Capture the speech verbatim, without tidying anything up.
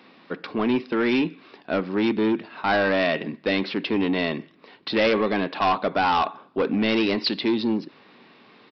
twenty-three of Reboot Higher Ed, and thanks for tuning in. Today we're going to talk about what many institutions